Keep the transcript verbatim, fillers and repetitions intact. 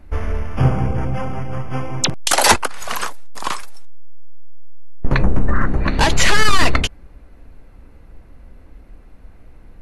Attack!